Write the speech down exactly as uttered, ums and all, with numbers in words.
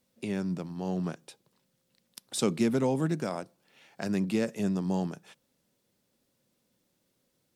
in the moment. So give it over to God and then get in the moment.